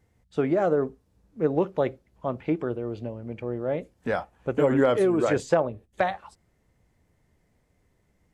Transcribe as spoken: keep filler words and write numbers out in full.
So yeah, there it looked like on paper there was no inventory, right? Yeah. But there no, was, you're absolutely it was right. just selling fast.